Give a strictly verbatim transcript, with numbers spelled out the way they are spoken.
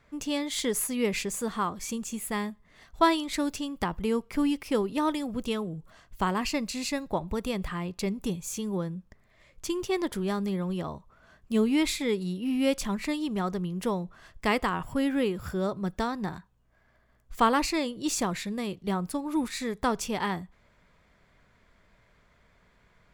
今天是四月十四号，星期三，欢迎收听 W Q E Q 一零五点五 法拉盛之声广播电台整点新闻。今天的主要内容有：纽约市已预约强生疫苗的民众改打辉瑞和 Moderna； 法拉盛一小时内两宗入室盗窃案；